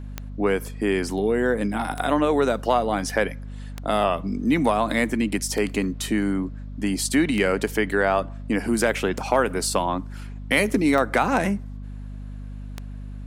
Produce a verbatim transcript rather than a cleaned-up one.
with his lawyer, and I, I don't know where that plot line is heading. Um, meanwhile, Anthony gets taken to the studio to figure out, you know, who's actually at the heart of this song. Anthony, our guy,